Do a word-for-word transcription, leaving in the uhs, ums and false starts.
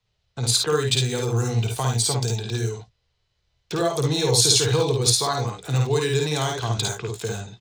and scurried to the other room to find something to do. Throughout the meal, Sister Hilda was silent and avoided any eye contact with Finn.